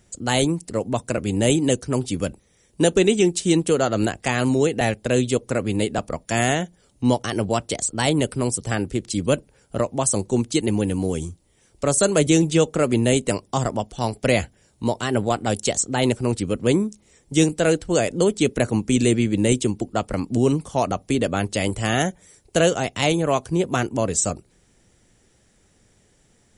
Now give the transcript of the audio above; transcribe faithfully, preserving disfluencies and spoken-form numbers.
ដែងរបស់ក្រឹតវិន័យនៅក្នុងជីវិតនៅពេលនេះយើងឈានចូលដល់ដំណាក់កាលមួយដែលត្រូវយកក្រឹតវិន័យដប់ប្រការមកអនុវត្តជាក់ស្ដែងនៅក្នុងស្ថានភាពជីវិតរបស់សង្គមជាតិនីមួយៗប្រសិនបើយើងយកក្រឹតវិន័យទាំងអស់របស់ផងព្រះមកអនុវត្តដោយជាក់ស្ដែងនៅក្នុងជីវិតវិញយើងត្រូវធ្វើឲ្យដូចជាព្រះគម្ពីរលេវីវិន័យជំពូកដប់ប្រាំបួនខដប់ពីរដែលបានចែងថាត្រូវឲ្យឯងរាល់គ្នាបានបរិសុទ្ធ